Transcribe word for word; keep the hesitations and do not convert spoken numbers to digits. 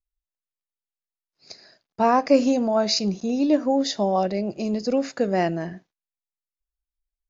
Pake hie mei syn hiele húshâlding yn it rûfke wenne.